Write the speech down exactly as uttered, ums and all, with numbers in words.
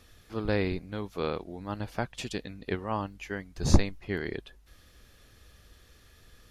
Chevrolet Nova were manufactured in Iran during the same period.